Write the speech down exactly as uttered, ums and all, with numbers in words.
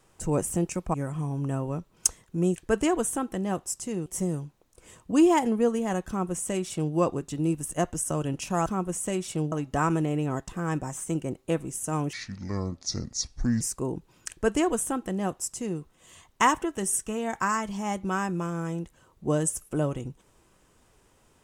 towards Central Park, your home, Noah. Me, but there was something else too, too. We hadn't really had a conversation, what with Geneva's episode and Charles' conversation, really dominating our time by singing every song she learned since preschool. But there was something else too. After the scare, I'd had my mind was floating.